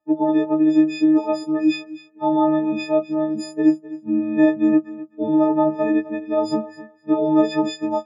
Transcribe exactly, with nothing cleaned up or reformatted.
Bu yapabilecek bir şey yok aslında iş. Tamamen inşaat mühendisleri. Onlardan kaybetmek lazım ve onları çalıştırmak.